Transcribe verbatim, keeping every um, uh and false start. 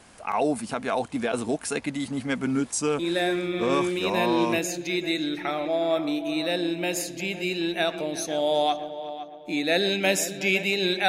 auf. Ich habe ja auch diverse Rucksäcke, die ich nicht mehr benutze. Ach, ja.